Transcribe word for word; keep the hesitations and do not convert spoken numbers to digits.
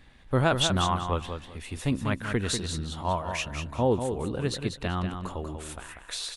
Perhaps, Perhaps not, not, but if you think my criticism is harsh and uncalled for, let us get down to cold facts.